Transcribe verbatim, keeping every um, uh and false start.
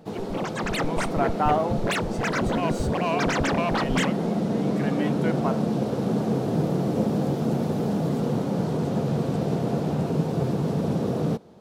hemos tratado, si hacemos el incremento de patrón.